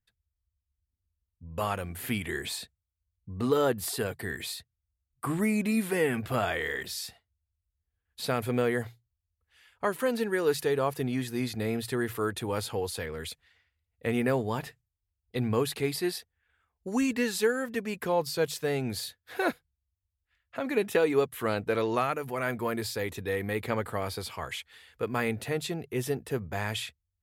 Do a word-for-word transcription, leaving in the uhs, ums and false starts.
Bottom feeders, bloodsuckers, greedy vampires. Sound familiar? Our friends in real estate often use these names to refer to us wholesalers. And you know what? In most cases, we deserve to be called such things. I'm going to tell you up front that a lot of what I'm going to say today may come across as harsh, but my intention isn't to bash